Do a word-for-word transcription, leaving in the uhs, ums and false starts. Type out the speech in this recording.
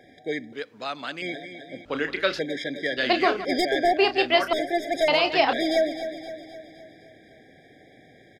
कोई बामानी political solution किया जाए। बिल्कुल, वो भी अपनी प्रेस कॉन्फ्रेंस में कह रहे हैं कि अभी ये